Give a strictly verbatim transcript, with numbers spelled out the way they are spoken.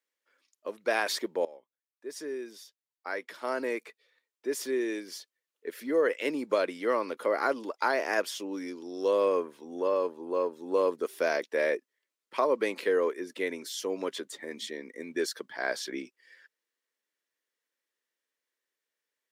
of basketball. This is iconic. This is, if you're anybody, you're on the cover. I, I absolutely love, love, love, love the fact that Paolo Banchero is getting so much attention in this capacity.